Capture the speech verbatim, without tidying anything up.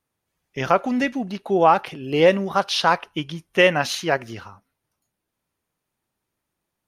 Erakunde publikoak lehen urratsak egiten hasiak dira.